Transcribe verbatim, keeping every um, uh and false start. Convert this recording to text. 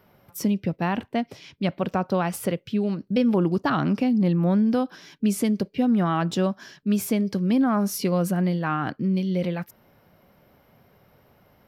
più aperte, mi ha portato a essere più ben voluta anche nel mondo, mi sento più a mio agio, mi sento meno ansiosa nella, nelle relazioni